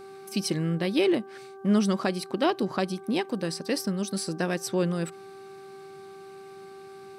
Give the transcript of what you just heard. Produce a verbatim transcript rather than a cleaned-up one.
действительно надоели, нужно уходить куда-то, уходить некуда, соответственно, нужно создавать свой новый